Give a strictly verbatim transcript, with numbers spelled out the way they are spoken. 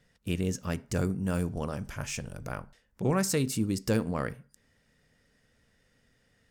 It is, I don't know what I'm passionate about. But what I say to you is, don't worry.